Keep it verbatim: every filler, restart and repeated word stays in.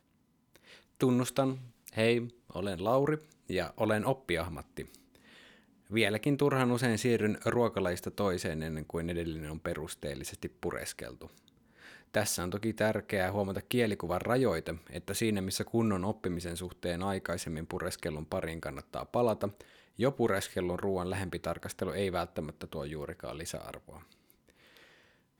Tunnustan, hei, olen Lauri ja olen oppiahmatti. Vieläkin turhan usein siirryn ruokalajista toiseen ennen kuin edellinen on perusteellisesti pureskeltu. Tässä on toki tärkeää huomata kielikuvan rajoite, että siinä missä kunnon oppimisen suhteen aikaisemmin pureskellun pariin kannattaa palata, jo pureskellun ruoan lähempi tarkastelu ei välttämättä tuo juurikaan lisäarvoa.